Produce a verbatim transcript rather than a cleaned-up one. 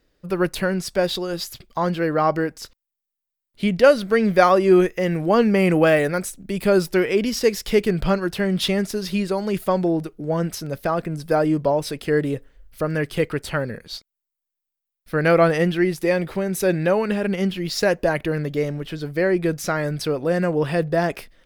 the return specialist, Andre Roberts, he does bring value in one main way, and that's because through eighty-six kick and punt return chances, he's only fumbled once, and the Falcons value ball security from their kick returners. For a note on injuries, Dan Quinn said no one had an injury setback during the game, which was a very good sign, so Atlanta will head back